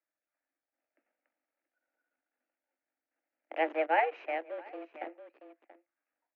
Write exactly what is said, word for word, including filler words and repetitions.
Развивающая гусеница.